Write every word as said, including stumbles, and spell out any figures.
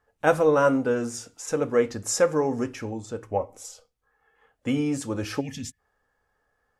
Avalanders celebrated several rituals at once. These were the shortest